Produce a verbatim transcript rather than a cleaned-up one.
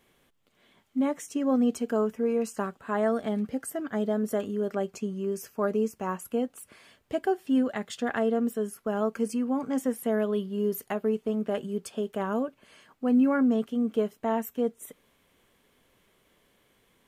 Next, you will need to go through your stockpile and pick some items that you would like to use for these baskets. Pick a few extra items as well, because you won't necessarily use everything that you take out. When you are making gift baskets,